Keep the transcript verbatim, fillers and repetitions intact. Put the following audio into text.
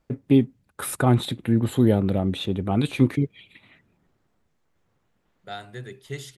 bir kıskançlık duygusu uyandıran bir şeydi bende. Çünkü Bende de keşke